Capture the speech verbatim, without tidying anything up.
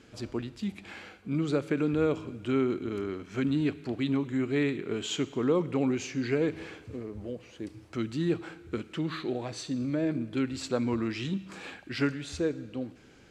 et politiques, nous a fait l'honneur de euh, venir pour inaugurer euh, ce colloque dont le sujet, euh, bon, c'est peu dire, euh, touche aux racines mêmes de l'islamologie. Je lui cède donc